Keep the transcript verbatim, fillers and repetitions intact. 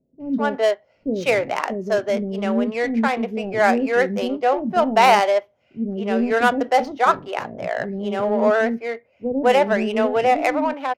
Just wanted to share that so that, you know, when you're trying to figure out your thing, don't feel bad if, you know, you're not the best jockey out there, you know, or if you're whatever, you know, whatever. Everyone has